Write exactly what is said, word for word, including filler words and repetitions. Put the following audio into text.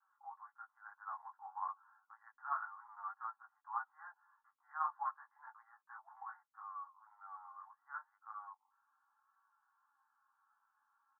Autoritățile de la Moscova își e clară în această situație, știa foarte bine că este urmărit în Rusia și că